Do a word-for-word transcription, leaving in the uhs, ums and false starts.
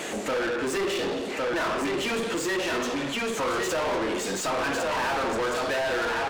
third position. Third now, we choose positions, we choose for several reasons. Sometimes the pattern works better